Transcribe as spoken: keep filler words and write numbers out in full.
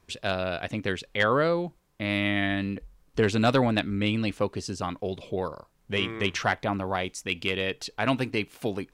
uh, I think there's Arrow, and there's another one that mainly focuses on old horror. They mm. they track down the rights, they get it. I don't think they fully